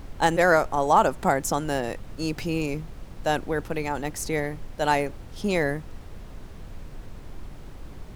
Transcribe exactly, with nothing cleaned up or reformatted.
And there are a lot of parts on the E P that we're putting out next year that I hear